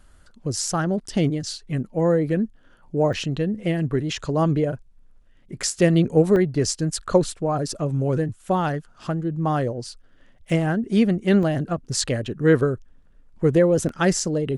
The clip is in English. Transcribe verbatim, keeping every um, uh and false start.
was simultaneous in Oregon, Washington, and British Columbia, extending over a distance coastwise of more than five hundred miles, and even inland up the Skagit River, where there was an isolated